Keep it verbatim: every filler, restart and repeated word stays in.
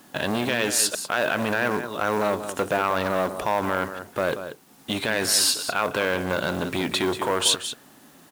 And you guys, I, I mean, I, I love the Valley and I love Palmer, but you guys out there in the, in the Butte too, of course.